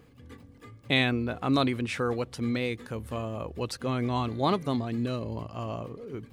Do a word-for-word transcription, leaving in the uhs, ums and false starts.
and I'm not even sure what to make of uh, what's going on. One of them I know, uh,